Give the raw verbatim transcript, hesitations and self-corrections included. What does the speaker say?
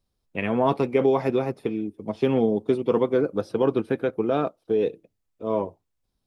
يعني هم اه جابوا واحد واحد في ال- في الماتشين وكسبوا ضربات جزاء، بس برضو الفكره كلها في اه